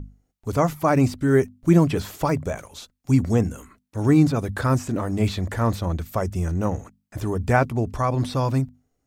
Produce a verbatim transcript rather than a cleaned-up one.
With our fighting spirit, we don't just fight battles, we win them. Marines are the constant our nation counts on to fight the unknown. And through adaptable problem solving,